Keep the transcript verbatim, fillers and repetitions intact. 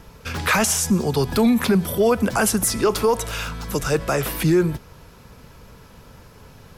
Kasten oder dunklen Broten assoziiert wird, wird halt bei vielen